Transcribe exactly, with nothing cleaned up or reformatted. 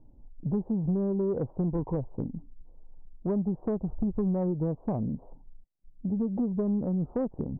This is merely a simple question. When this sort of people married their sons, did they give them any fortune?